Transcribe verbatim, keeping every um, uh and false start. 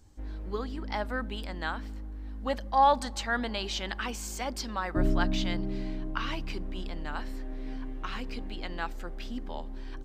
Will you ever be enough? With all determination, I said to my reflection, I could be enough. I could be enough for people.